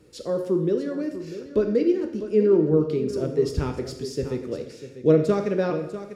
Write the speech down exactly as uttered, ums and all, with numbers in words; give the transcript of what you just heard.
are familiar with, but maybe not the inner workings of this topic specifically. What I'm talking about